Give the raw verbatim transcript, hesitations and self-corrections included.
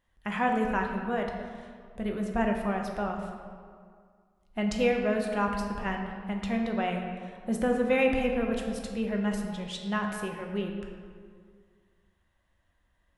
I hardly thought he would, but it was better for us both. And here Rose dropped the pen and turned away, as though the very paper which was to be her messenger should not see her weep.